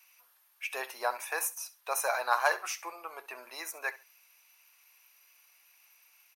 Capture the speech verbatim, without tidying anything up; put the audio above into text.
stellte Jan fest, dass er eine halbe Stunde mit dem Lesen der